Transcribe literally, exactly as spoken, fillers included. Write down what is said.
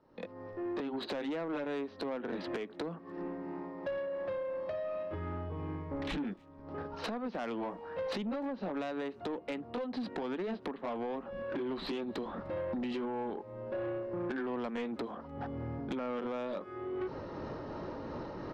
¿Te gustaría hablar de esto al respecto? Hmm. ¿Sabes algo? Si no vas a hablar de esto, entonces podrías, por favor... Lo siento. Yo... lo lamento. La verdad...